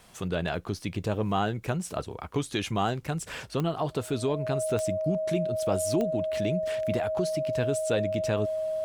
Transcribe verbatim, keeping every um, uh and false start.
von deiner Akustikgitarre malen kannst, also akustisch malen kannst, sondern auch dafür sorgen kannst, dass sie gut klingt und zwar so gut klingt, wie der Akustikgitarrist seine Gitarre